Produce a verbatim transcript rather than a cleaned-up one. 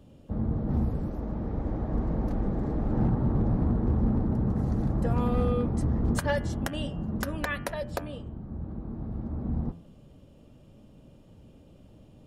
Don't touch me. Do not touch me.